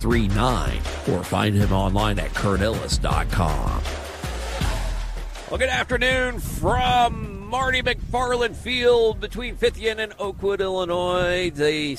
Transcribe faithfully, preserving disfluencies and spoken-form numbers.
three nine or find him online at kurt ellis dot com. Well, good afternoon from Marty McFarland Field between Fithian and Oakwood, Illinois. The